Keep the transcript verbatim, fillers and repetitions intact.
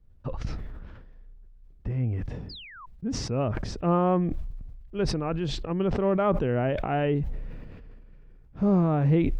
Oh. Dang it. This sucks. Um, listen, I just I'm gonna throw it out there. I I, oh, I hate